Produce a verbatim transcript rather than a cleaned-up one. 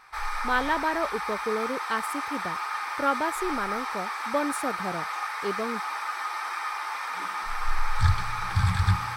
ମାଲାବାର ଉପକୂଳରୁ ଆସିଥିବା ପ୍ରବାସୀମାନଙ୍କ ବଂଶଧର ଏବଂ